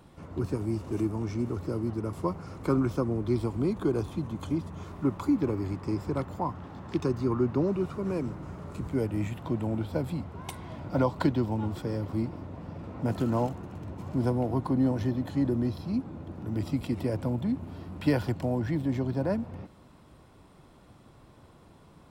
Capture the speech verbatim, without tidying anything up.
au service de l'évangile, au service de la foi, car nous le savons désormais que la suite du Christ, le prix de la vérité, c'est la croix, c'est-à-dire le don de soi-même, qui peut aller jusqu'au don de sa vie. Alors que devons-nous faire? Oui, maintenant, nous avons reconnu en Jésus-Christ le Messie, le Messie qui était attendu. Pierre répond aux Juifs de Jérusalem,